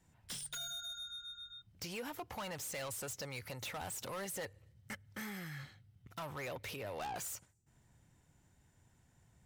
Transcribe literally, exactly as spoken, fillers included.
Do you have a point of sale system you can trust, or is it a real P O S?